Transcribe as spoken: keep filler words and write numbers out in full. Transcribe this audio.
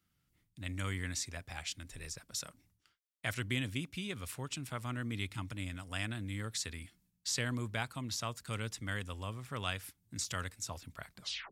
And I know you're going to see that passion in today's episode. After being a V P of a Fortune five hundred media company in Atlanta and New York City, Sarah moved back home to South Dakota to marry the love of her life and start a consulting practice.